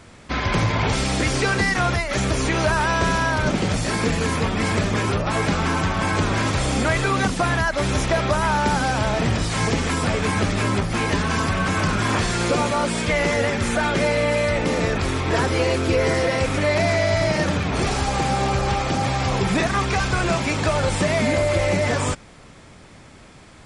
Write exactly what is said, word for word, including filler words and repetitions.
Prisionero de esta ciudad, entre los zombies me puedo ahogar. No hay lugar para donde escapar. Buenos Aires no hay ningún final. Todos quieren saber, nadie quiere creer. Derrocando lo que conoces.